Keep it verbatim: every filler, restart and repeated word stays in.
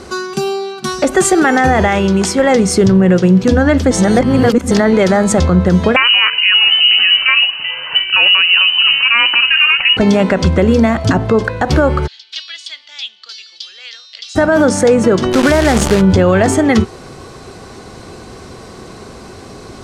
Esta semana dará inicio la edición número veintiuno del Festival Nacional de Danza Contemporánea Compañía Capitalina A P O C A P O C, que presenta en Código Bolero el sábado seis de octubre a las veinte horas en el